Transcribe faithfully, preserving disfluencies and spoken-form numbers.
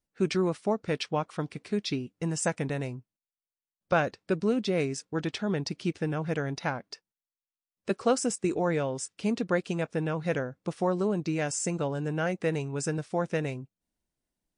who drew a four-pitch walk from Kikuchi in the second inning. But the Blue Jays were determined to keep the no-hitter intact. The closest the Orioles came to breaking up the no-hitter before Lewin Diaz's single in the ninth inning was in the fourth inning.